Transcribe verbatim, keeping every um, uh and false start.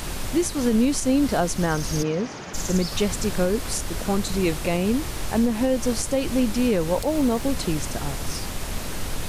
This was a new scene to us mountaineers. The majestic oaks, the quantity of game, and the herds of stately deer were all novelties to us.